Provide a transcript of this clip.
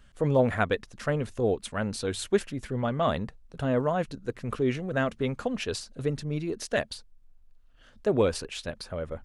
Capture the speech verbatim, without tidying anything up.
From long habit, the train of thoughts ran so swiftly through my mind that I arrived at the conclusion without being conscious of intermediate steps. There were such steps, however.